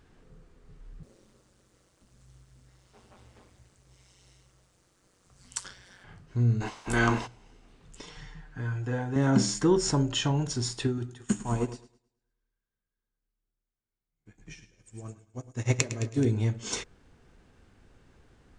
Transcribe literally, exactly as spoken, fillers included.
Hmm, yeah. Uh, there, there are still some chances to, to fight. Maybe I should have one. What the heck am I doing here?